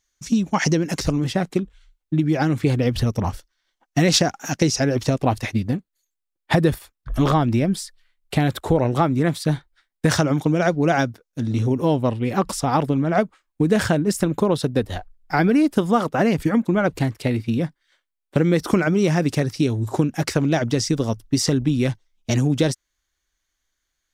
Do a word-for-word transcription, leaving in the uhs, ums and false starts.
في واحدة من أكثر المشاكل اللي بيعانوا فيها لعيبة الأطراف. أنا إيش أقيس على لعيبة الأطراف تحديدا؟ هدف الغامدي أمس كانت كرة الغامدي نفسه دخل عمق الملعب ولعب اللي هو الأوفر لأقصى عرض الملعب ودخل استلم كرة وسددها. عملية الضغط عليه في عمق الملعب كانت كارثية. فلما تكون العملية هذه كارثية ويكون أكثر من لاعب جالس يضغط بسلبية، يعني هو جالس